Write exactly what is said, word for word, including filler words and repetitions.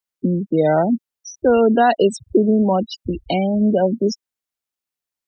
easier. So that is pretty much the end of this